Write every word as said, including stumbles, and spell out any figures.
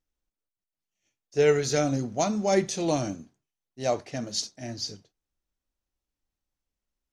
"There is only one way to learn," the alchemist answered.